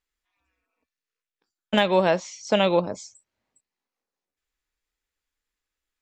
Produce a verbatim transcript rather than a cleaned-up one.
Son agujas, son agujas.